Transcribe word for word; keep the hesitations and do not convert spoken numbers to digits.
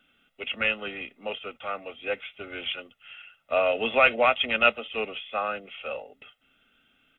which mainly most of the time was the X Division, uh, was like watching an episode of Seinfeld.